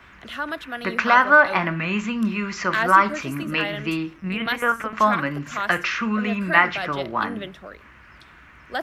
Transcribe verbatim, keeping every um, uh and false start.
and how much money the you clever have and amazing use of lighting make items, the musical performance a truly magical one. Inventory.